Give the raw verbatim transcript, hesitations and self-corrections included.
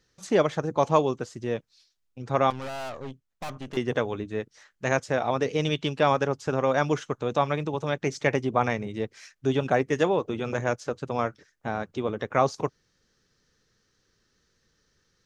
আবার সাথে কথাও বলতেছি যে ধরো আমরা ওই পাবজিতে যেটা বলি যে দেখা যাচ্ছে আমাদের এনিমি টিমকে আমাদের হচ্ছে ধরো অ্যাম্বুশ করতে হবে, তো আমরা কিন্তু প্রথমে একটা স্ট্র্যাটেজি বানাই নি যে দুইজন গাড়িতে যাব, দুইজন দেখা যাচ্ছে হচ্ছে তোমার আহ, কি বলে এটা ক্রাউস